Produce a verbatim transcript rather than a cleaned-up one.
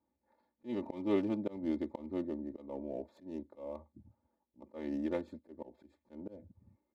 그러니까 건설 현장도 요새 건설 경기가 너무 없으니까 마땅히 일하실 데가 없으실 텐데